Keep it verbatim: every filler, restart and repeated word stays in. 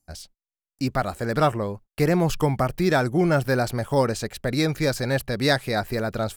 Y para celebrarlo, queremos compartir algunas de las mejores experiencias en este viaje hacia la transformación